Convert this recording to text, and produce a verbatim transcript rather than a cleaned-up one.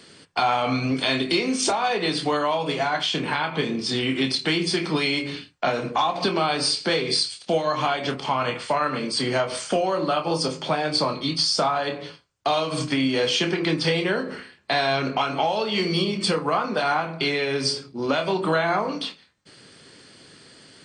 Um, and inside is where all the action happens. It's basically an optimized space for hydroponic farming. So you have four levels of plants on each side of the uh, shipping container. And on all you need to run that is level ground